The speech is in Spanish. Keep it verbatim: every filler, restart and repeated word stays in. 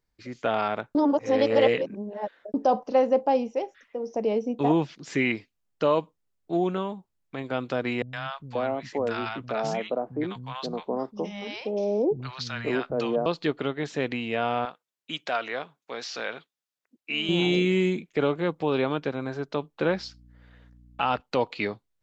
visitar. No, pues oye, pero eh, un top tres de países que te gustaría visitar. uf, sí, top uno, me encantaría poder Ya poder visitar visitar Brasil, que no Brasil, que no conozco. conozco. Ok. Me ¿Me gustaría, gustaría? dos, yo creo que sería Italia, puede ser. Mm, Y creo que podría meter en ese top tres a Tokio.